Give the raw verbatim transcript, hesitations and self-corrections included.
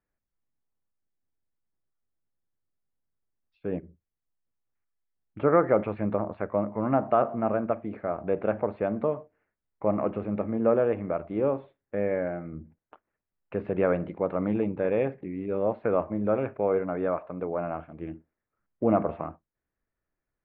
Sí. Yo creo que ochocientos, o sea, con, con una, ta- una renta fija de tres por ciento con ochocientos mil dólares invertidos, eh, que sería veinticuatro mil de interés, dividido doce dos mil dólares, puedo vivir una vida bastante buena en Argentina. Una persona.